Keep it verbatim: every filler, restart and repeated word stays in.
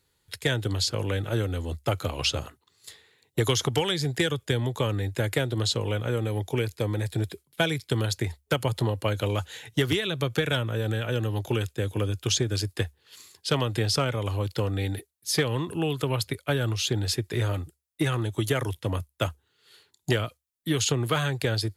kääntymässä olleen ajoneuvon takaosaan. Ja koska poliisin tiedotteen mukaan, niin tämä kääntymässä olleen ajoneuvon kuljettaja on menehtynyt välittömästi tapahtumapaikalla ja vieläpä perään ajaneen ajoneuvon kuljettaja kuljetettu siitä sitten saman tien sairaalahoitoon, niin se on luultavasti ajanut sinne sitten ihan, ihan niin kuin jarruttamatta. Ja jos on vähänkään sit